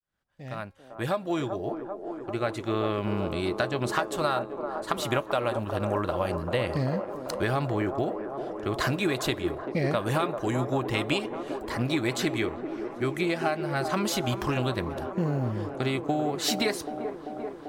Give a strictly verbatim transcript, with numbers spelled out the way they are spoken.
한 외환 보유고 우리가 지금 따져보면 사천삼십일억 달러 정도 되는 걸로 나와 있는데 네. 외환 보유고 그리고 단기 외채 비율 네. 그러니까 외환 보유고 대비 단기 외채 비율 여기 한, 한 삼십이 퍼센트 정도 됩니다. 음. 그리고 씨디에스